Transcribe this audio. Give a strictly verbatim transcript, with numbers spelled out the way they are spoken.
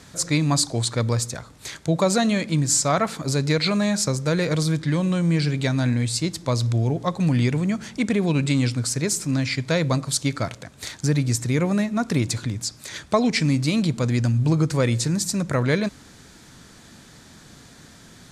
и Московской областях. По указанию эмиссаров задержанные создали разветвленную межрегиональную сеть по сбору, аккумулированию и переводу денежных средств на счета и банковские карты, зарегистрированные на третьих лиц. Полученные деньги под видом благотворительности направляли